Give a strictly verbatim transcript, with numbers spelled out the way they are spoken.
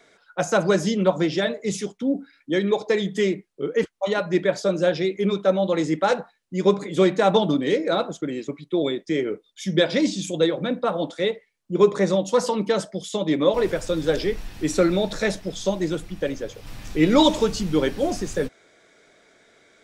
à sa voisine norvégienne. Et surtout, il y a une mortalité euh, effroyable des personnes âgées, et notamment dans les EHPAD. Ils, ils ont été abandonnés, hein, parce que les hôpitaux ont été euh, submergés. Ils ne sont d'ailleurs même pas rentrés. Ils représentent soixante-quinze pour cent des morts, les personnes âgées, et seulement treize pour cent des hospitalisations. Et l'autre type de réponse, c'est celle